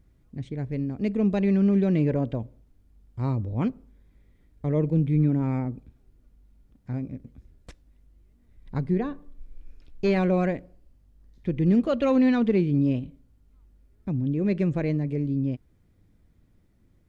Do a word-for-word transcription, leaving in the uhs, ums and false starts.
Así la fent, no. Negro un pari un ullo negroto. Ah, bon. Alors continuen a, a, a curar. E allora, tutti nunca trovano un altro lignè. Ah, mon Dio, me che faremo aquel lignè?